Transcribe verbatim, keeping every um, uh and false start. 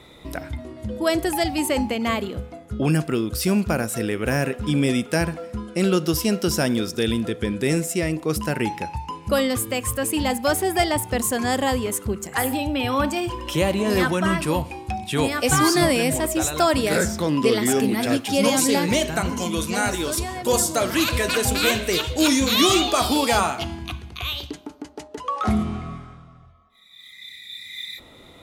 Cuentos del Bicentenario. Una producción para celebrar y meditar en los doscientos años de la independencia en Costa Rica. Con los textos y las voces de las personas radioescuchas. ¿Alguien me oye? ¿Qué haría de bueno yo? Yo. Es una de esas historias de las que nadie quiere hablar. No se metan con los narios. Costa Rica es de su gente. ¡Uy, uy, uy, pajura!